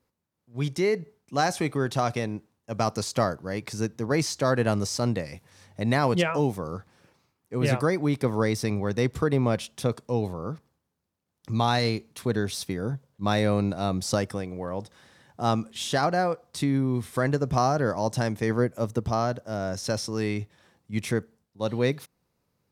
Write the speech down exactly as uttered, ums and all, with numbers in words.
we did last week. We were talking about the start, right? Because the race started on the Sunday, and now it's yeah. over. It was yeah. a great week of racing where they pretty much took over my Twitter sphere, my own um, cycling world. Um, shout out to friend of the pod or all-time favorite of the pod, uh, Cecily Utrip Ludwig.